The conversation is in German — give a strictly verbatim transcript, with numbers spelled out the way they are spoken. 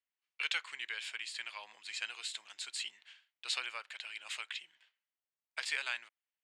Ritter Kunibert verließ den Raum, um sich seine Rüstung anzuziehen. Das Holde Weib Katharina folgte ihm. Als sie allein war,